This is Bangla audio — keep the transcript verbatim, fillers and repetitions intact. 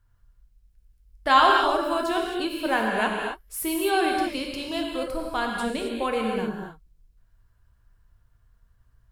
তাও হরভজন ইরফানরা সিনিয়রিটিতে টিমের প্রথম পাঁচজনে পড়েন না।